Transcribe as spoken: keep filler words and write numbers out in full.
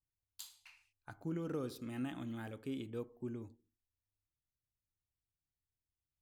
Akulu roc mene onywalo ki i dog kulu.